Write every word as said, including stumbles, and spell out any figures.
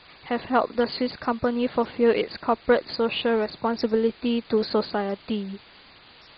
have helped the Swiss company fulfill its corporate social responsibility to society.